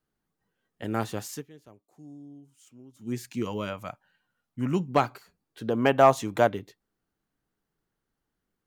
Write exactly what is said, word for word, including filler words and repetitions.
And as you're sipping some cool, smooth whiskey or whatever, you look back to the medals you've gathered.